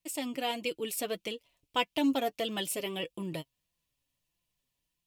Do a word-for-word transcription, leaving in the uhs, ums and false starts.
മകരസംക്രാന്തി ഉത്സവത്തിൽ പട്ടം പറത്തൽ മത്സരങ്ങൾ ഉണ്ട്.